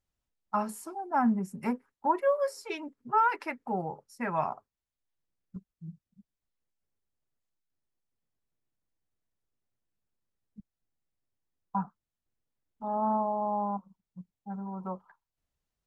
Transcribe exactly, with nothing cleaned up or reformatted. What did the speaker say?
あ、そうなんですね。え、ご両親は結構世話。あ、ああ、なるほど。